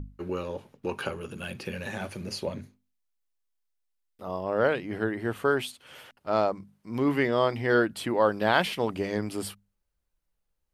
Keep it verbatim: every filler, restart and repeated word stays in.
We'll we'll cover the nineteen and a half in this one. All right, you heard it here first. Um, moving on here to our national games this